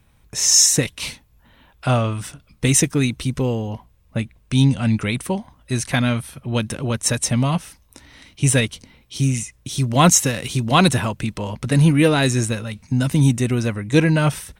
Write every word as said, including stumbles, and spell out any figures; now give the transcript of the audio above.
sick of basically people like being ungrateful is kind of what what sets him off. He's like he's he wants to he wanted to help people, but then he realizes that like nothing he did was ever good enough.